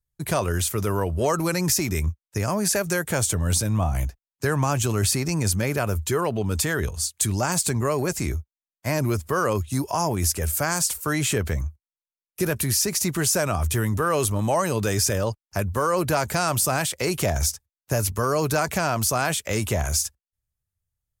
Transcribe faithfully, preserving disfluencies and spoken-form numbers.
Colors for their award-winning seating, they always have their customers in mind. Their modular seating is made out of durable materials to last and grow with you. And with Burrow, you always get fast, free shipping. Get up to sixty percent off during Burrow's Memorial Day sale at burrow.com slash ACAST. That's burrow.com slash ACAST.